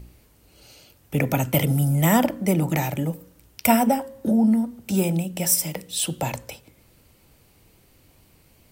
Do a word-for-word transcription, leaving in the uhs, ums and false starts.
Pero para terminar de lograrlo, cada uno tiene que hacer su parte.